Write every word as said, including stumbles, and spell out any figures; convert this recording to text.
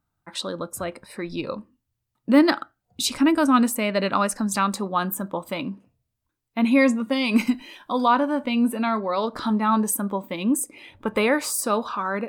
actually looks like for you. Then she kind of goes on to say that it always comes down to one simple thing. And here's the thing. A lot of the things in our world come down to simple things, but they are so hard